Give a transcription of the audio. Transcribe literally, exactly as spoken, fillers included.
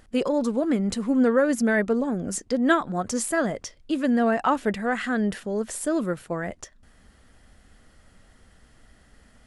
The old woman to whom the rosemary belongs did not want to sell it, even though I offered her a handful of silver for it.